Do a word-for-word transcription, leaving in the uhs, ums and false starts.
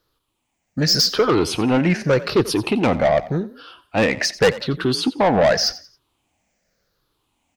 Missus Travis, when I leave my kids in kindergarten, I expect you to supervise.